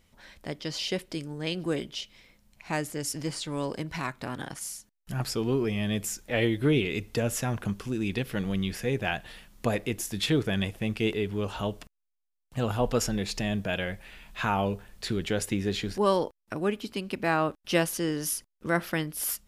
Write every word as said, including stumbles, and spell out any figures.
that just shifting language has this visceral impact on us. Absolutely. And it's, I agree, it does sound completely different when you say that, but it's the truth. And I think it, it will help, it'll help us understand better how to address these issues. Well, what did you think about Jess's reference